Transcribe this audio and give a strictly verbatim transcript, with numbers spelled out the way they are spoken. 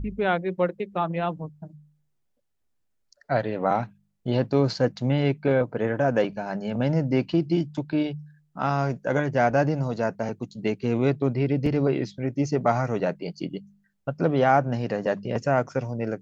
इसी पे आगे बढ़ के कामयाब होता है। अरे वाह, यह तो सच में एक प्रेरणादायी कहानी है। मैंने देखी थी, चूंकि आ, अगर ज्यादा दिन हो जाता है कुछ देखे हुए तो धीरे धीरे वह स्मृति से बाहर हो जाती है चीजें, मतलब याद नहीं रह जाती, ऐसा अक्सर होने लगता